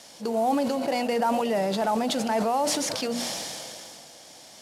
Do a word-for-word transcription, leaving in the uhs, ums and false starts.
do homem, do empreender, da mulher. Geralmente os negócios que os